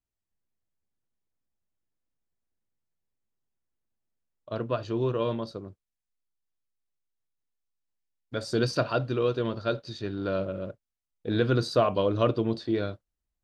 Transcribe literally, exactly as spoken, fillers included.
اربع شهور اه مثلا. بس لسه لحد دلوقتي ما دخلتش ال- الليفل الصعب او الهارد مود فيها.